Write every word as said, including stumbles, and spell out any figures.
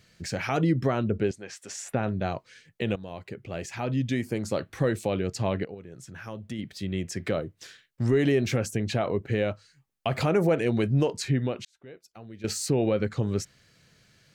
So how do you brand a business to stand out in a marketplace? How do you do things like profile your target audience, and how deep do you need to go? Really interesting chat with Pia. I kind of went in with not too much script, and we just saw where the conversation